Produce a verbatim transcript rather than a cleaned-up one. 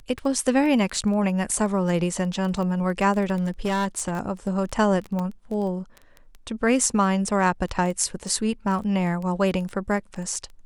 It was the very next morning that several ladies and gentlemen were gathered on the piazza of the hotel at Montepoole to brace minds or appetites with the sweet mountain air while waiting for breakfast.